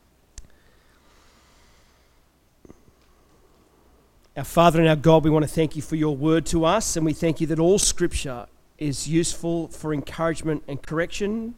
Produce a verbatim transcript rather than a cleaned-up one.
Our Father and our God, we want to thank you for your word to us, and we thank you that all Scripture is useful for encouragement and correction,